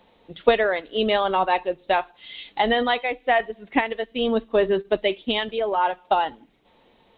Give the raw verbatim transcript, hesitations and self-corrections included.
and Twitter and email and all that good stuff. And then, like I said, this is kind of a theme with quizzes, but they can be a lot of fun.